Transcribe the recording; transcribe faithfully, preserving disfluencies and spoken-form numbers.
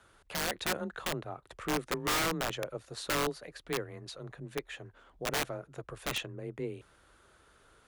Character and conduct prove the real measure of the soul's experience and conviction, whatever the profession may be.